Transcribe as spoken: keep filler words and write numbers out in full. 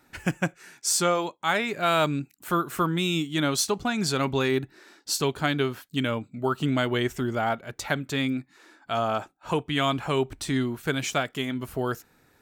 So I, um, for, for me, you know, still playing Xenoblade, still kind of, you know, working my way through that, attempting, uh, hope beyond hope to finish that game before